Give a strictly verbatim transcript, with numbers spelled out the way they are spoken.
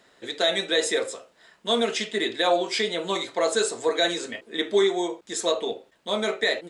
Витамин для сердца. Номер четыре. Для улучшения многих процессов в организме. Липоевую кислоту. Номер пять.